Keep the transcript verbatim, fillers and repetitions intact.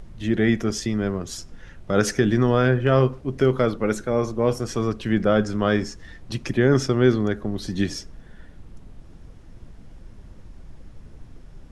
direito assim, né? Mas parece que ali não é já o o teu caso. Parece que elas gostam dessas atividades mais de criança mesmo, né? Como se diz.